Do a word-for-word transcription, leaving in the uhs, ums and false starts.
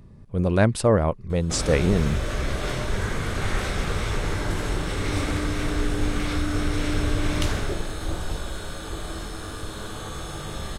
When the lamps are out, men stay in.